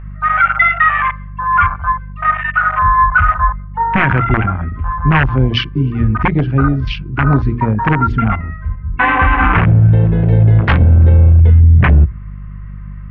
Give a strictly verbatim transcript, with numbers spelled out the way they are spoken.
Terra Pura. Novas e antigas raízes da música tradicional.